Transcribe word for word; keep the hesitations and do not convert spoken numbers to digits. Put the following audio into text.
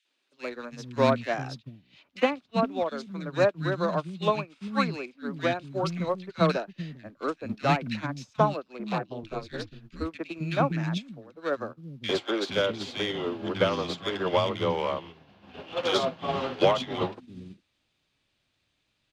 later in this broadcast. Dank floodwaters from the Red River are flowing freely through Grand Forks, North Dakota. An earthen dike packed solidly by bulldozers proved to be no match for the river. It's really sad to see. We're down on the street here a while ago, um, just watching the